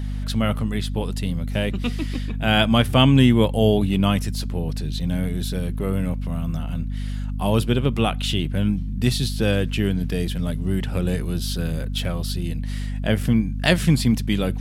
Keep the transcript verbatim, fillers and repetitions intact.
Somewhere I couldn't really support the team, okay? uh, my family were all United supporters, you know, it was uh, growing up around that, and I was a bit of a black sheep, and this is uh, during the days when like Ruud Gullit was uh, Chelsea, and everything everything seemed to be like